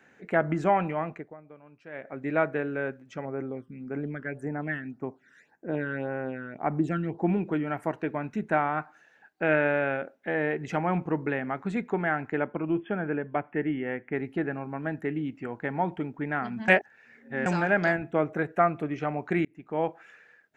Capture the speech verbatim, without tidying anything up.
che ha bisogno anche quando non c'è, al di là del, diciamo, dello- dell'immagazzinamento, eh, ha bisogno comunque di una forte quantità, eh, è, diciamo, è un problema. Così come anche la produzione delle batterie, che richiede normalmente litio, che è molto Mhm. inquinante, è un Esatto. elemento altrettanto, diciamo, critico